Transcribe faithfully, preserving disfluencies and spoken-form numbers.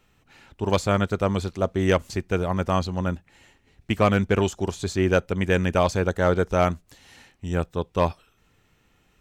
turvasäännöt ja tämmöiset läpi, ja sitten annetaan semmoinen pikainen peruskurssi siitä, että miten niitä aseita käytetään. Ja tota,